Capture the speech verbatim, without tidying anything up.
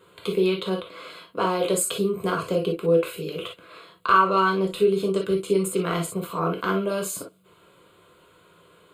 gewählt hat, weil das Kind nach der Geburt fehlt. Aber natürlich interpretieren es die meisten Frauen anders.